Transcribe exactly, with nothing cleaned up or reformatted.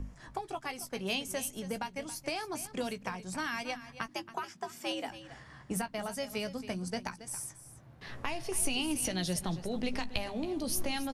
Vão trocar experiências e debater os temas prioritários na área até quarta-feira. Isabela Azevedo tem os detalhes. A eficiência na gestão pública é um dos temas